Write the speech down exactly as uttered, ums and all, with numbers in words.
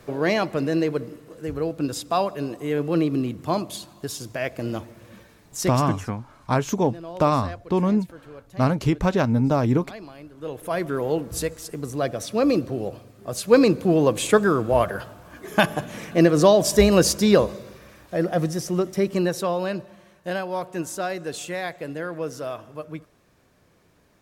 ramp, and then they would they would open the spout, and it wouldn't even need pumps. This is back in the sixties. 알 수가 없다 또는 나는 개입하지 않는다 이렇게. In my mind, a little five-year-old, six, it was like a swimming pool, a swimming pool of sugar water, and it was all stainless steel. I, I was just look, taking this all in. Then I walked inside the shack, and there was a, what we